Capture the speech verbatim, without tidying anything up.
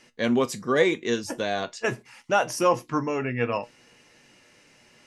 And what's great is that not self-promoting at all.